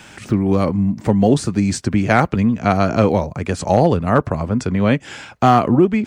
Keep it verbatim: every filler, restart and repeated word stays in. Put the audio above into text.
through um, for most of these to be happening. Uh, well, I guess all in our province anyway. Uh, Ruby,